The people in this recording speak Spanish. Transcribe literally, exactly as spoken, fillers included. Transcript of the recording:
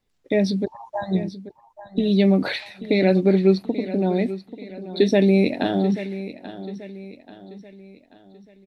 Era súper extraño. Y yo me acuerdo que era súper brusco porque una vez yo salí a,